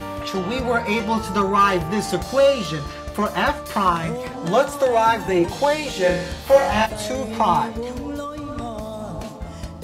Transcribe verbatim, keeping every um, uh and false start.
So we were able to derive this equation for f prime. Let's derive the equation for f two prime.